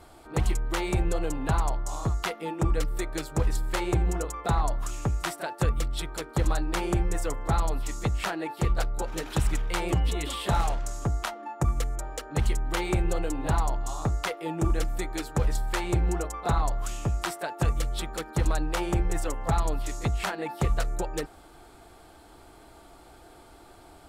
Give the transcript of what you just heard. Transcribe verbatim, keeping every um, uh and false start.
Make it rain on them now. Getting all them figures, what is fame all about? This that dirty chica, yeah, my name is around. If you're trying to get that guap, then just give A M G a shout. Make it rain on them now. Getting all them figures, what is fame all about? This that dirty chica, yeah, my name is around. If you're trying to get that guap, then